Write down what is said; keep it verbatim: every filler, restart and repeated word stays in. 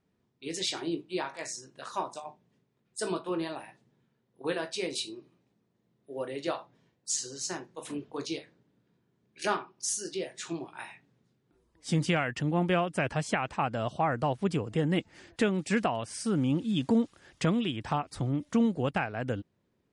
也是响应比尔盖茨的号召，这么多年来，为了践行我的叫慈善不分国界，让世界充满爱。星期二，陈光标在他下榻的华尔道夫酒店内，正指导四名义工整理他从中国带来的